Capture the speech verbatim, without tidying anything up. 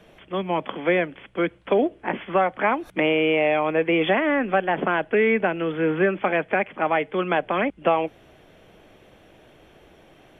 Nous m'ont trouvé un petit peu tôt, à six heures trente, mais euh, on a des gens au niveau de la santé dans nos usines forestières qui travaillent tôt le matin. Donc,